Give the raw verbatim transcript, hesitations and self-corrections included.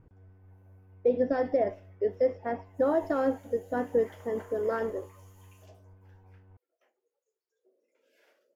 Because of this, Essex has no choice but to try to return to London.